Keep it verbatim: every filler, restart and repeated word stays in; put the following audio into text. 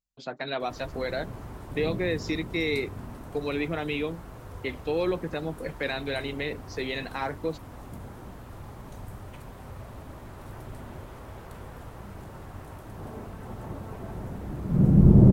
sacan la base afuera. Tengo que decir que, como le dijo un amigo, que todos los que estamos esperando el anime se vienen arcos